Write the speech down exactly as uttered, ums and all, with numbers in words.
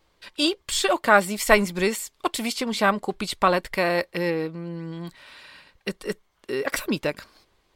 I przy okazji w Sainsbury's oczywiście musiałam kupić paletkę yy, yy, yy, aksamitek.